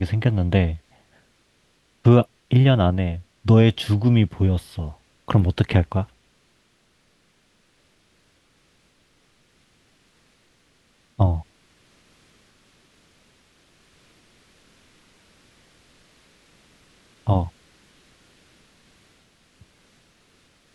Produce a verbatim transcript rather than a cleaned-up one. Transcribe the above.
생겼는데 그 일 년 안에 너의 죽음이 보였어. 그럼 어떻게 할 거야? 어, 어.